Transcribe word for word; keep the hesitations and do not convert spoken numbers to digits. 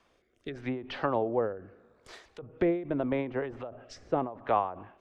is the eternal Word. The babe in the manger is the Son of God.